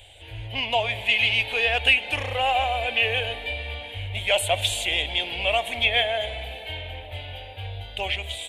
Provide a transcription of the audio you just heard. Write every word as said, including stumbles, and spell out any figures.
Но в великой этой драме я со всеми наравне тоже встал.